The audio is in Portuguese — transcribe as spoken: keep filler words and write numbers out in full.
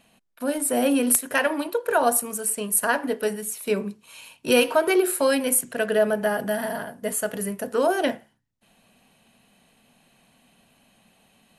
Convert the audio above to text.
Pois é, e eles ficaram muito próximos, assim, sabe? Depois desse filme. E aí, quando ele foi nesse programa da, da- dessa apresentadora.